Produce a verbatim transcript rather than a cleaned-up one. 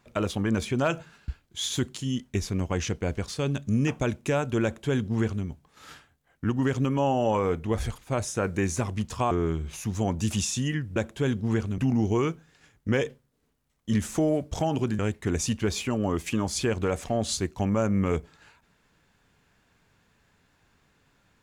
à l'Assemblée nationale, ce qui, et ça n'aura échappé à personne, n'est pas le cas de l'actuel gouvernement. Le gouvernement euh, doit faire face à des arbitrages euh, souvent difficiles, l'actuel gouvernement douloureux, mais il faut prendre des règles que la situation euh, financière de la France est quand même... Euh,